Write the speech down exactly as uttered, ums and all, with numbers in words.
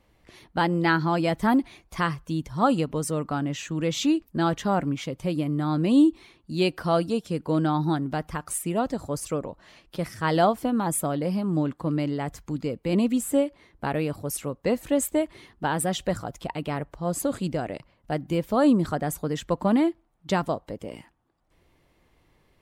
و نهایتاً تهدیدهای بزرگان شورشی ناچار میشه طی نامه‌ای یکایک گناهان و تقصیرات خسرو رو که خلاف مصالح ملک و ملت بوده بنویسه، برای خسرو بفرسته و ازش بخواد که اگر پاسخی داره و دفاعی میخواد از خودش بکنه جواب بده.